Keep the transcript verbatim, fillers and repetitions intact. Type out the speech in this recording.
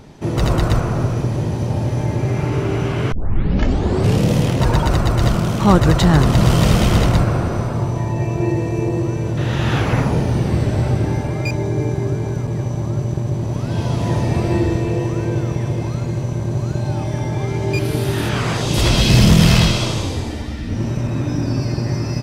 Pod return.